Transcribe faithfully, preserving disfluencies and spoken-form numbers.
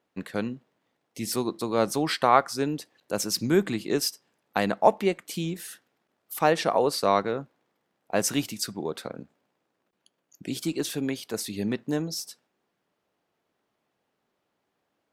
können, die so, sogar so stark sind, dass es möglich ist, eine objektiv falsche Aussage als richtig zu beurteilen. Wichtig ist für mich, dass du hier mitnimmst,